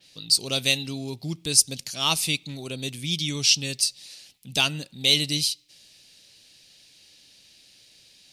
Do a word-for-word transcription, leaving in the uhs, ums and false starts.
Oder wenn du gut bist mit Grafiken oder mit Videoschnitt, dann melde dich.